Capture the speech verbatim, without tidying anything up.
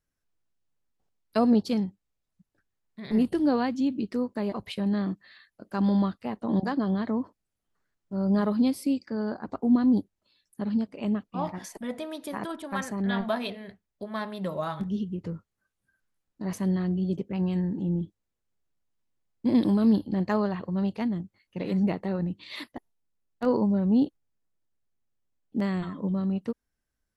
Oh, micin. Ini Mm-mm. tuh nggak wajib, itu kayak opsional. Kamu make atau enggak nggak ngaruh. Eh, ngaruhnya sih ke apa umami. Ngaruhnya ke enak ya Oh, rasa berarti micin tuh cuman rasa nambahin umami doang. nagih gitu. Rasa nagih jadi pengen ini. Mm, umami. Nah, tahu lah umami kanan. Kirain Mm. nggak tahu nih. Tahu umami. Nah, umami itu